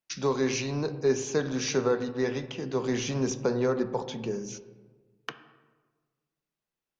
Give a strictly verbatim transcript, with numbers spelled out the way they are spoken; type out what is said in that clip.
d'origine est celle du cheval ibérique d'origine espagnole et portugaise.